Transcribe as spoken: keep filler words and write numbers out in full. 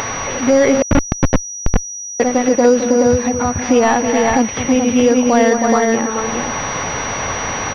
There is for those with hypoxia and community-acquired pneumonia.